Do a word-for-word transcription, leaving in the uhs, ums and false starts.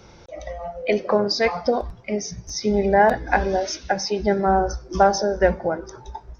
El concepto es similar a las así llamadas bases de acuerdo.